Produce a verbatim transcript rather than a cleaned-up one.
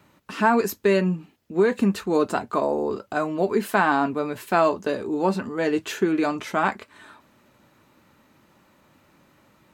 how it's been working towards that goal and what we found when we felt that we wasn't really truly on track.